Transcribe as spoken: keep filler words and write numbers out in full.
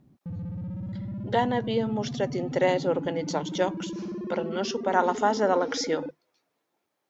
Gunn havia mostrat interès a organitzar els jocs, però no superà la fase d'elecció.